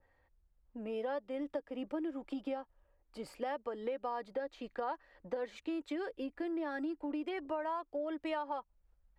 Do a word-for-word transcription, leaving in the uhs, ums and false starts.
मेरा दिल तकरीबन रुकी गेआ जिसलै बल्लेबाज दा छीका दर्शकें च इक ञ्याणी कुड़ी दे बड़ा कोल पेआ हा।